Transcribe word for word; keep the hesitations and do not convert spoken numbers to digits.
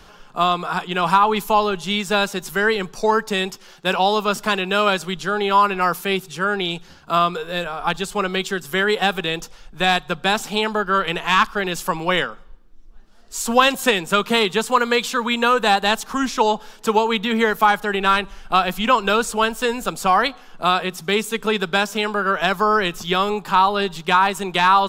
Um, you know, how we follow Jesus. It's very important that all of us kind of know as we journey on in our faith journey. Um, and I just want to make sure it's very evident that the best hamburger in Akron is from where? Swenson's. Okay, just want to make sure we know that. That's crucial to what we do here at five thirty-nine. Uh, if you don't know Swenson's, I'm sorry. Uh, it's basically the best hamburger ever. It's young college guys and gals